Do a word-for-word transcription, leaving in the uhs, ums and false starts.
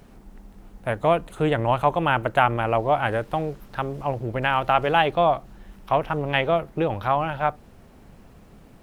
แต่ก็คืออย่างน้อยเขาก็มาประจำมาเราก็อาจจะต้องทำเอาหูไปนาเอาตาไปไล่ก็เขาทำยังไงก็เรื่องของเขานะครับ